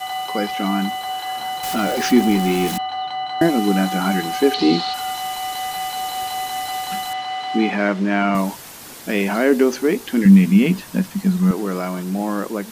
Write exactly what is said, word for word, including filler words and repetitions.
question, uh, excuse me, the will go down to one hundred fifty. We have now a higher dose rate, two hundred eighty-eight. That's because we're, we're allowing more electric